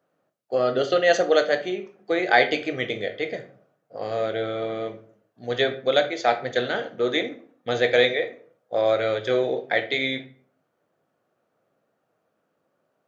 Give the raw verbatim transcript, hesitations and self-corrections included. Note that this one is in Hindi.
दोस्तों ने ऐसा बोला था कि कोई आईटी की मीटिंग है, ठीक है, और मुझे बोला कि साथ में चलना, दो दिन मज़े करेंगे। और जो आईटी